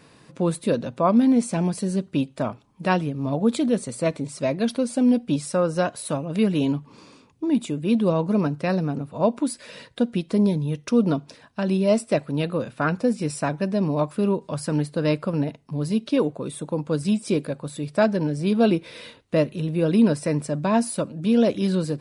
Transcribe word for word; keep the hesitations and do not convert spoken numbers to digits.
Pustio da pomene, samo se zapitao da li je moguće da se setim svega što sam napisao za solo violinu. Imajući u vidu ogroman Telemanov opus, to pitanje nije čudno, ali jeste ako njegove fantazije sagledamo u okviru osamnaestovekovne muzike, u kojoj su kompozicije, kako su ih tada nazivali, per il violino senza basso, bile izuzetno